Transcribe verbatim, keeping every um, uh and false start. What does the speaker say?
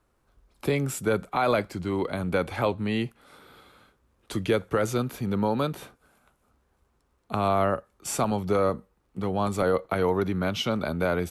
Things that I like to do and that help me to get present in the moment are some of the the ones I I already mentioned, and that is